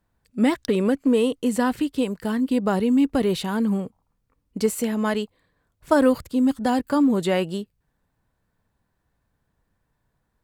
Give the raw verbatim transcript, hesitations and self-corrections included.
میں قیمت میں اضافے کے امکان کے بارے میں پریشان ہوں جس سے ہماری فروخت کی مقدار کم ہو جائے گی۔